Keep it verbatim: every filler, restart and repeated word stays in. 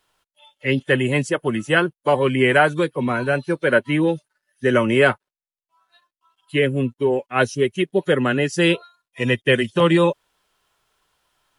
e inteligencia policial bajo liderazgo del comandante operativo de la unidad, quien junto a su equipo permanece en el territorio